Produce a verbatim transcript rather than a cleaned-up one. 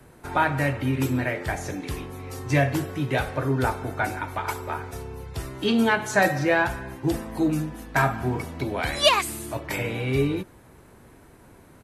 pada diri mereka sendiri. Jadi tidak perlu lakukan apa-apa. Ingat saja hukum tabur tuai. Yes! Oke? Okay?